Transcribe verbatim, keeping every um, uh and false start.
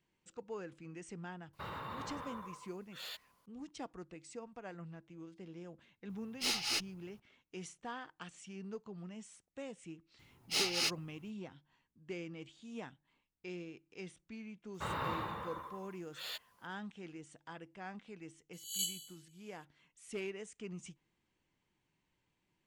horóscopo del fin de semana. Muchas bendiciones, mucha protección para los nativos de Leo. El mundo invisible está haciendo como una especie de romería, de energía, eh, espíritus eh, incorpóreos, ángeles, arcángeles, espíritus guía, seres que ni siquiera